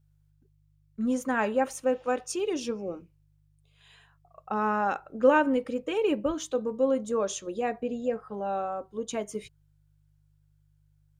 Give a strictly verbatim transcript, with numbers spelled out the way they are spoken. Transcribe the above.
Не знаю, я в своей квартире живу. А, главный критерий был, чтобы было дешево. Я переехала, получается, в